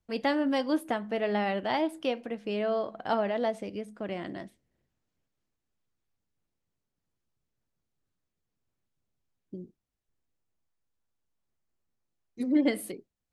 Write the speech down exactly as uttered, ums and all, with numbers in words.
A mí también me gustan, pero la verdad es que prefiero ahora las series coreanas. Sí.